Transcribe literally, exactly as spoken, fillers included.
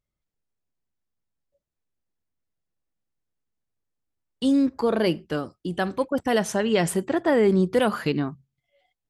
Incorrecto. Y tampoco esta la sabía. Se trata de nitrógeno.